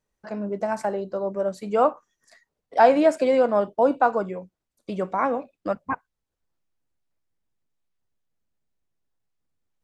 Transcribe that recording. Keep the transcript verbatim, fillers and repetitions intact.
que me inviten a salir y todo, pero si yo, hay días que yo digo, no, hoy pago yo, y yo pago, normal.